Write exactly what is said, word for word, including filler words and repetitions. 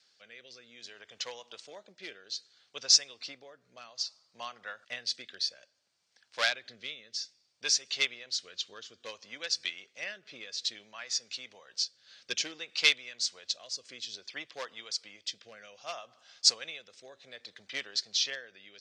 Enables a user to control up to four computers with a single keyboard, mouse, monitor, and speaker set. For added convenience, this K V M switch works with both U S B and P S two mice and keyboards. The TrueLink K V M switch also features a three port U S B two point oh hub, so any of the four connected computers can share the U S B